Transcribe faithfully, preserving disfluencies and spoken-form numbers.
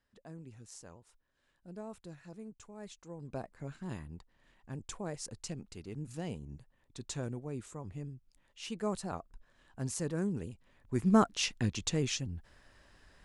only herself, and after having twice drawn back her hand, and twice attempted in vain to turn away from him, she got up, and said only, with much agitation,